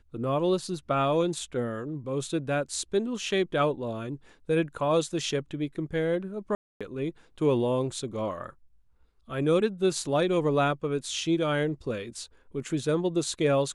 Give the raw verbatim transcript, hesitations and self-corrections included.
The Nautilus's bow and stern boasted that spindle-shaped outline that had caused the ship to be compared appropriately to a long cigar. I noted the slight overlap of its sheet iron plates, which resembled the scales